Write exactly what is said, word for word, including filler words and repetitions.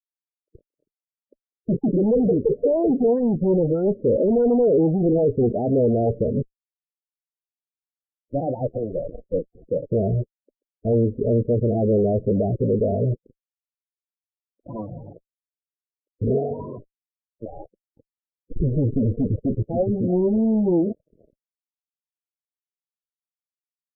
Remember, the same thing is universal. And no, no, no, it was even worse with Admiral Nelson. That I think that was yeah. I was, I was thinking Admiral Nelson back in the day. Oh. Yeah. Yeah. Oh,